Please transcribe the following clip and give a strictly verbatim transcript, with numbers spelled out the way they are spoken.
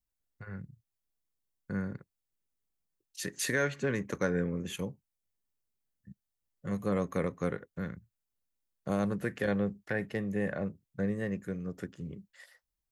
うん。うん。ち、違う人にとかでもでしょ？わかるわかるわかる。うん。あ、あの時、あの体験で、あ、何々くんの時に、